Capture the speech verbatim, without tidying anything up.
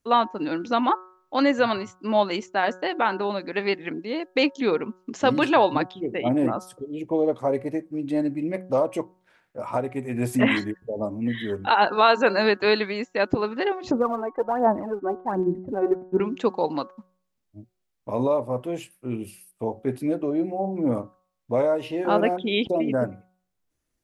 falan tanıyoruz ama o ne zaman is- mola isterse ben de ona göre veririm diye bekliyorum. İyi Sabırlı işte. olmak isteğidim Hani aslında. psikolojik olarak hareket etmeyeceğini bilmek daha çok e, hareket edesin geliyor falan, onu diyorum. Aa, Bazen evet öyle bir hissiyat olabilir ama şu zamana kadar yani en azından kendim için öyle bir durum çok olmadı. Vallahi Fatoş, e, sohbetine doyum olmuyor. Bayağı şey Valla öğrendim keyifliydi. senden.